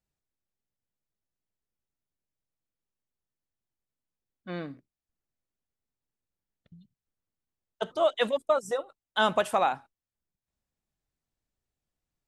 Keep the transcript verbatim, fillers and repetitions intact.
Hum. Eu tô, eu vou fazer um. Ah, pode falar.